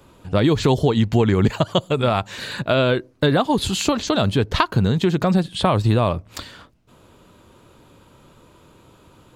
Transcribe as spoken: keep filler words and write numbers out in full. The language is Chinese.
对吧？又收获一波流量，对吧？呃呃，然后说说两句，他可能就是刚才沙老师提到了。